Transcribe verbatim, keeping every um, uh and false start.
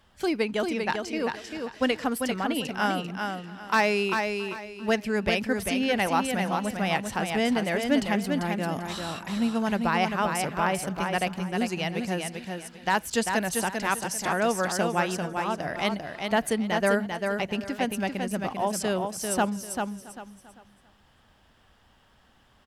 You've been guilty of that too. too. When it comes when to it money, comes to money um, um, I, I went through a bankruptcy, bankruptcy and I lost and my home with my ex-husband. And there's been times when I go, oh, I don't even want to buy a house or buy something that I can lose again because that's just going to suck to have to start over. So why even bother? And that's another, I think, defense mechanism, but also some some.